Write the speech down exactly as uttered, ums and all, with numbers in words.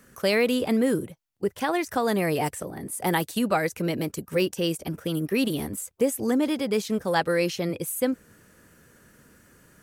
clarity, and mood. With Keller's culinary excellence and I Q Bar's commitment to great taste and clean ingredients, this limited edition collaboration is simple.